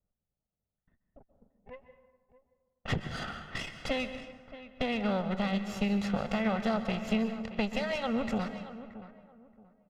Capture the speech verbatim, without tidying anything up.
这这个我不太清楚，但是我知道北京北京那个卤煮。